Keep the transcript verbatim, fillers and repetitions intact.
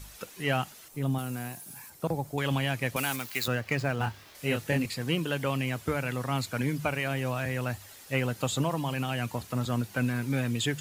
ja ilman toukokuun ilman jääkiekon äm äm-kisoja kesällä ei ole tenniksen Wimbledonin ja pyöräily Ranskan ympäriajoa ei ole, ei ole tuossa normaalina ajankohtana, se on nyt myöhemmin